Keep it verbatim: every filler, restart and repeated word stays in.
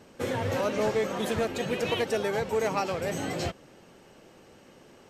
और लोग एक दूसरे से चिप चिप के चले हुए, बुरे हाल हो रहे हैं।